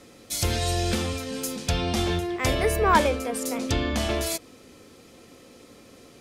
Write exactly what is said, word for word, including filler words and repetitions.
and the small intestine.